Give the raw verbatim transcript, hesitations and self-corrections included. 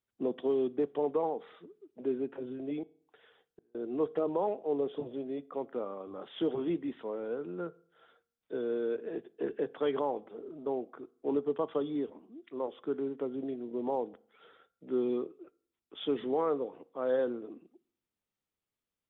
notre dépendance des États-Unis, notamment aux Nations Unies, quant à la survie d'Israël, euh, est, est, est très grande. Donc, on ne peut pas faillir lorsque les États-Unis nous demandent de se joindre à elle